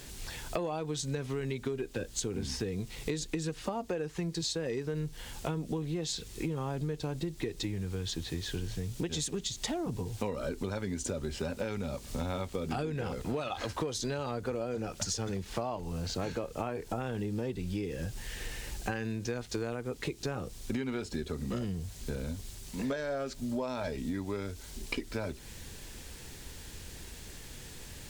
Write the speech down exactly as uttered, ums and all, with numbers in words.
oh, I was never any good at that sort of thing, is is a far better thing to say than, um, well, yes, you know, I admit I did get to university, sort of thing, which yeah. is which is terrible. All right, well, having established that, own up. How far did own you go? up. Well, of course, now I've got to own up to something far worse. I got, I, I only made a year, and after that, I got kicked out. At university, you're talking about? Mm. Yeah. May I ask why you were kicked out?